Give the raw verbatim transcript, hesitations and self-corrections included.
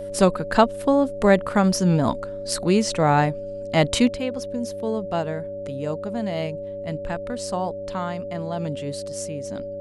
Soak a cupful of breadcrumbs in milk, squeeze dry, add two tablespoons full of butter, the yolk of an egg, and pepper, salt, thyme, and lemon juice to season.